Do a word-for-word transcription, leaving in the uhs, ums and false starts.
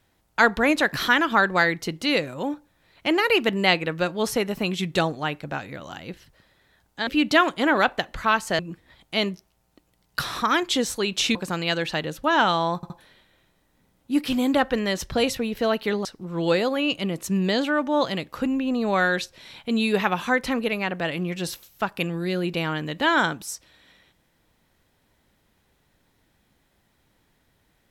our brains are kind of hardwired to do, and not even negative, but we'll say the things you don't like about your life. If you don't interrupt that process and consciously choose to focus on the other side as well, you can end up in this place where you feel like you're royally and it's miserable and it couldn't be any worse, and you have a hard time getting out of bed and you're just fucking really down in the dumps.